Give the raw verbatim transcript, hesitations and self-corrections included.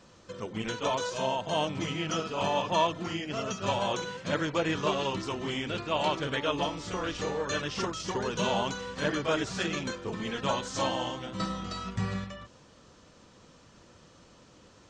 The wiener dog song, wiener dog, wiener dog. Everybody loves a wiener dog. To make a long story short and a short story long, everybody sing the wiener dog song.